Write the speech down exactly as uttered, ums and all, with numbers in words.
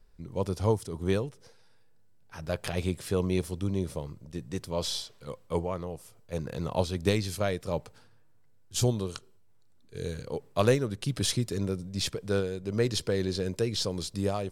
wat het hoofd ook wilt, ja, daar krijg ik veel meer voldoening van. Dit, dit was een one-off. En, en als ik deze vrije trap zonder uh, alleen op de keeper schiet en de, die spe, de, de medespelers en tegenstanders, die haal je